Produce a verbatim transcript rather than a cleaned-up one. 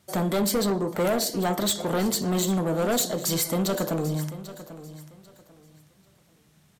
tendències europees i altres corrents més innovadores existents a Catalunya.